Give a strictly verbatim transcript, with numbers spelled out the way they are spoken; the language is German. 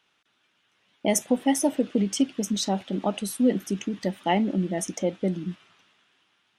Er ist Professor für Politikwissenschaft am Otto-Suhr-Institut der Freien Universität Berlin.